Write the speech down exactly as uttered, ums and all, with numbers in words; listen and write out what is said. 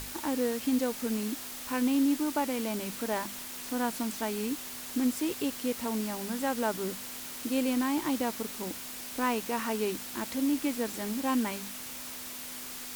आरो हिनजावफोरनि फारनैनिबो बादायलायनायफोरा सरासनस्रायै मोनसे एखे थावनियावनो जाब्लाबो गेलेनाय आयदाफोरखौ प्राय गाहायै आथोननि गेजेरजों राननाय।